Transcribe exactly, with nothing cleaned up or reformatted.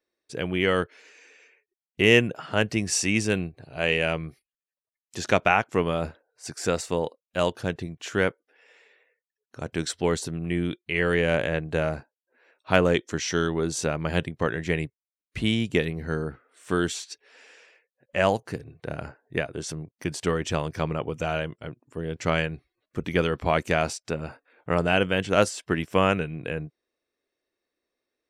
And we are in hunting season. I um just got back from a successful elk hunting trip. Got to explore some new area, and uh, highlight for sure was uh, my hunting partner Jenny P getting her first elk, and uh, yeah, there's some good storytelling coming up with that. I'm, I'm we're gonna try and put together a podcast uh, around that adventure. That's pretty fun, and and